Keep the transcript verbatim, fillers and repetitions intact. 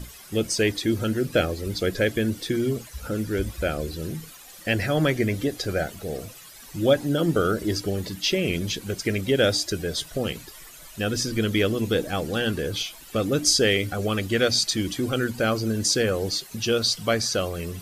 let's say two hundred thousand. So I type in two hundred thousand. And how am I going to get to that goal? What number is going to change that's going to get us to this point? Now this is going to be a little bit outlandish, but let's say I want to get us to two hundred thousand in sales just by selling